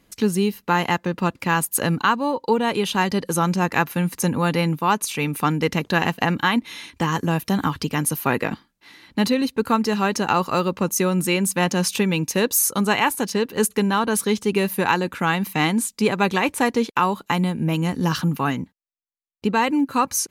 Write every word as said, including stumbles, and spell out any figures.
Exklusiv bei Apple Podcasts im Abo oder ihr schaltet Sonntag ab fünfzehn Uhr den Wordstream von Detektor F M ein. Da läuft dann auch die ganze Folge. Natürlich bekommt ihr heute auch eure Portion sehenswerter Streaming-Tipps. Unser erster Tipp ist genau das Richtige für alle Crime-Fans, die aber gleichzeitig auch eine Menge lachen wollen. Die beiden Cops